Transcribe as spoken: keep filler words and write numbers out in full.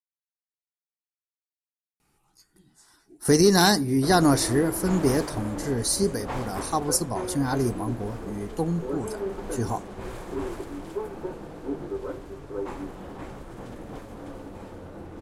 斐迪南与亚诺什分别统治西北部的哈布斯堡匈牙利王国与东部的区号。